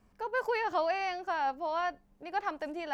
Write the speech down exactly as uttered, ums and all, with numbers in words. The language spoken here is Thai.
ก็ไปคุยกับเขาเองค่ะเพราะว่านี่ก็ทำเต็มที่แล้ว